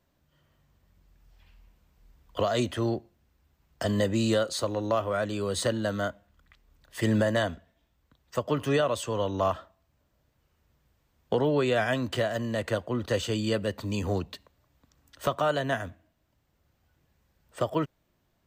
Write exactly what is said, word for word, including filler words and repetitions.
رأيت النبي صلى الله عليه وسلم في المنام فقلت يا رسول الله روي عنك أنك قلت شيبتني هود، فقال نعم، فقلت